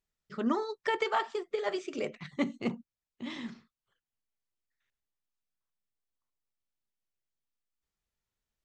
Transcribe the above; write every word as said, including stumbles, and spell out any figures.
Dijo, nunca te bajes de la bicicleta.